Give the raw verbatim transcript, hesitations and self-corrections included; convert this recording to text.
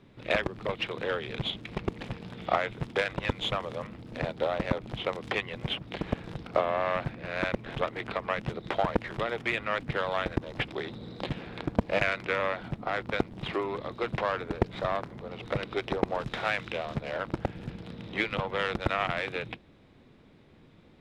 agricultural areas. I've been in some of them, and I have some opinions. Uh, and let me come right to the point. You're going to be in North Carolina next week. And uh, I've been through a good part of the South. I'm going to spend a good deal more time down there. You know better than I that